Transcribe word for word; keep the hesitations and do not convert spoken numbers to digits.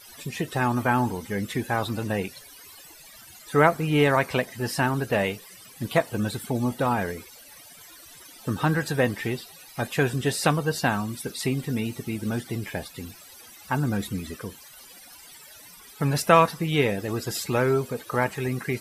to town of Oundle during two thousand eight. Throughout the year I collected a sound a day and kept them as a form of diary. From hundreds of entries, I've chosen just some of the sounds that seem to me to be the most interesting and the most musical. From the start of the year there was a slow but gradually increasing